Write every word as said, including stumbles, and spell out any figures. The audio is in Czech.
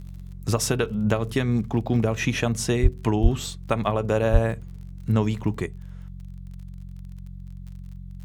zase dal těm klukům další šanci, plus tam ale bere nový kluky.